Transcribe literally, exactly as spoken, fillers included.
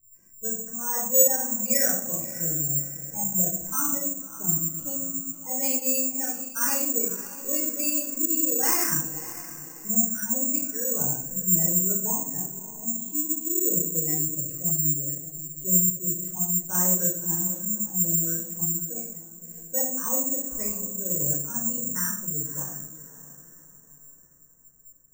But God did a miracle for them, and the promise from King, and they named him Isaac, which means he laughed. When Isaac grew up, he married Rebekah, and she too was barren for seven years. Genesis twenty-five, verse nineteen, and then verse twenty-six. But Isaac praised the Lord on behalf of his wife.